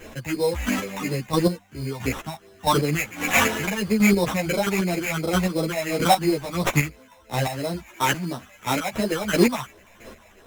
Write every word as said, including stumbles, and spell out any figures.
Objetivo y de todo lo que está por venir. Recibimos en Radio Nervión, en Radio Corbera, en Radio Donosti, a la gran Aruma, Arracha León, Aruma.